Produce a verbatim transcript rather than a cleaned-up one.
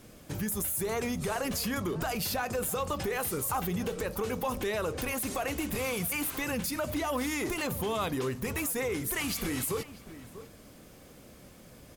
Serviço sério e garantido. Das Chagas Autopeças, Avenida Petrônio Portela, treze quarenta e três, Esperantina, Piauí. Telefone oitenta e seis, três três oito.